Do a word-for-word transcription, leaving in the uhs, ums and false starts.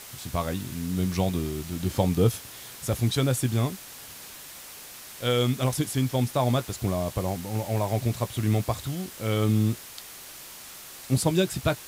c'est pareil, même genre de, de, de forme d'œuf. Ça fonctionne assez bien. Euh, alors c'est, c'est une forme star en maths parce qu'on la, on la rencontre absolument partout. Euh, on sent bien que c'est pas